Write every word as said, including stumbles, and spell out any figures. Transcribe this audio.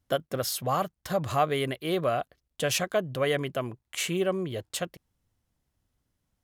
तत्र स्वार्थभावेन एव चषकद्वयमितं क्षीरं यच्छति ।